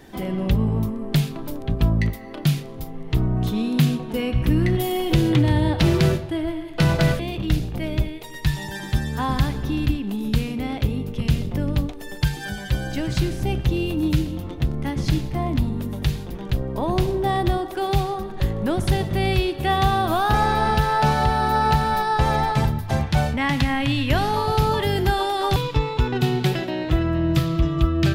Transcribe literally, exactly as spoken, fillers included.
でも聞いてくれるなんて言ってはっきり見えないけど助手席に確かに女の子乗せていたわ。長いよ